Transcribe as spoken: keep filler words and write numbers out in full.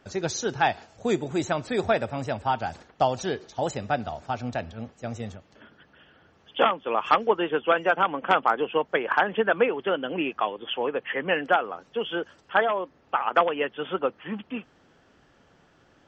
这个事态会不会向最坏的方向发展，导致朝鲜半岛发生战争？江先生。这样子了，韩国的一些专家他们看法就是说，北韩现在没有这个能力搞所谓的全面战了，就是他要打的话也只是个局地